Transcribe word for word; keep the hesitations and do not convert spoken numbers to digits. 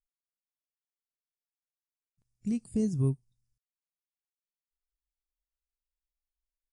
Click Facebook.